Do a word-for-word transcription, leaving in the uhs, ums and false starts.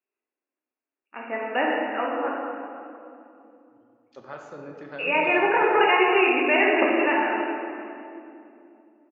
عشان بس اول مره. طب حاسه ان انت فاهمه يعني انا ممكن اتفرج عليه تاني فاهم، بس لا.